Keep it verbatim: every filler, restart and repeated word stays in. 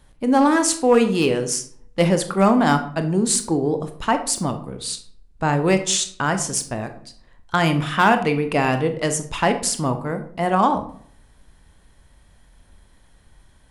In the last four years, there has grown up a new school of pipe smokers, by which, I suspect, I am hardly regarded as a pipe smoker at all.